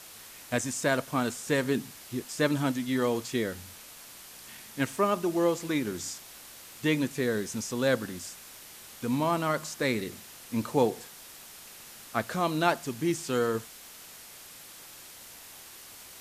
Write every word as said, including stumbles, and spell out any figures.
as he sat upon a seven, seven hundred year old chair. In front of the world's leaders, dignitaries, and celebrities, the monarch stated, in quote, "I come not to be served,